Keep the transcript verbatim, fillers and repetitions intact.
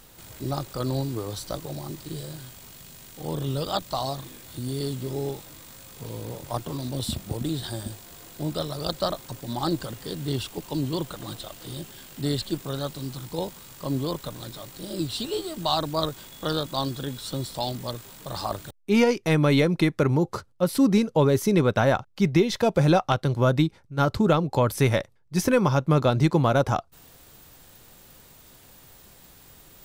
ना कानून व्यवस्था को मानती है और लगातार ये जो ऑटोनोमस बॉडीज़ हैं उनका लगातार अपमान करके देश को कमज़ोर करना चाहते हैं, देश की प्रजातंत्र को कमज़ोर करना चाहते हैं। इसीलिए ये बार बार प्रजातांत्रिक संस्थाओं पर प्रहार कर। ए आई एम आई एम के प्रमुख असुद्दीन ओवैसी ने बताया कि देश का पहला आतंकवादी नाथूराम गॉडसे है, जिसने महात्मा गांधी को मारा था।